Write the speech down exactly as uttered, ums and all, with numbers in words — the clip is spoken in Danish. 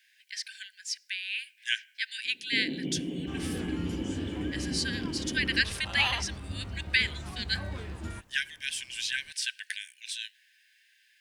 Jeg skal holde mig tilbage. Ja. Jeg må ikke lade, lade tårerne flyde. Altså, så, så tror jeg, det er ret fedt, at jeg ligesom åbner ballet for dig. Jeg ville bare synes, hvis jeg var til begravelse.